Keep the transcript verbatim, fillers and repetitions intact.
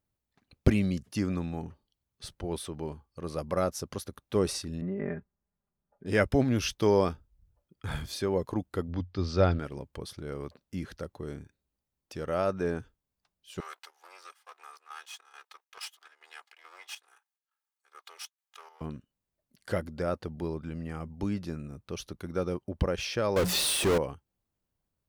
примитивному способу разобраться, просто кто сильнее. Я помню, что все вокруг как будто замерло после вот их такой тирады. Все это вызов однозначно, это то, что для меня привычно, это то, что когда-то было для меня обыденно, то, что когда-то упрощало все.